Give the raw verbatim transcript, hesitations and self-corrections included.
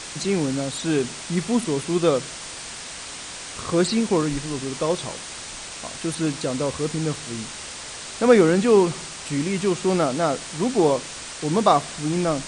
经文呢是以弗所书的核心，或者以弗所书的高潮啊，就是讲到和平的福音。那么有人就举例就说呢，那如果我们把福音呢